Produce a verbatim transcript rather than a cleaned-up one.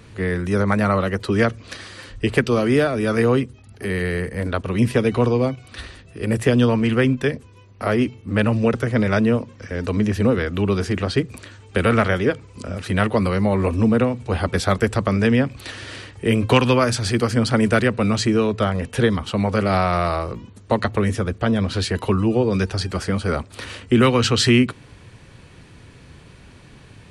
que el día de mañana habrá que estudiar, y es que todavía, a día de hoy, eh, en la provincia de Córdoba, en este año dos mil veinte, hay menos muertes que en el año eh, dos mil diecinueve. Es duro decirlo así, pero es la realidad. Al final, cuando vemos los números, pues a pesar de esta pandemia, en Córdoba esa situación sanitaria pues no ha sido tan extrema. Somos de las pocas provincias de España, no sé si es con Lugo, donde esta situación se da. Y luego, eso sí,